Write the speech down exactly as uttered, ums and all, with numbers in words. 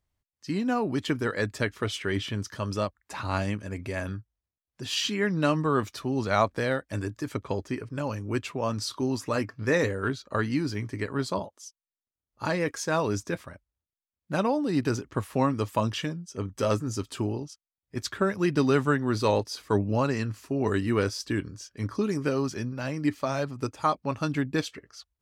Do you know which of their edtech frustrations comes up time and again? The sheer number of tools out there and the difficulty of knowing which ones schools like theirs are using to get results. I X L is different. Not only does it perform the functions of dozens of tools, it's currently delivering results for one in four U S students, including those in ninety-five of the top one hundred districts,